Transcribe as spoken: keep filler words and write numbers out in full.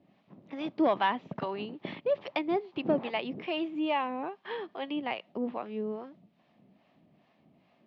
I think two of us going if and then people will be like you crazy ah only like both of you